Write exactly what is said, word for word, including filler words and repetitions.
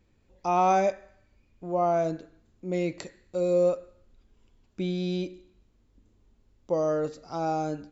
I would make a bee bird and